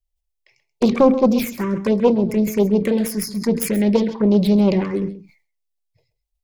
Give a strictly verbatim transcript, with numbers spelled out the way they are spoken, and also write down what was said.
Il colpo di stato è avvenuto in seguito alla sostituzione di alcuni generali.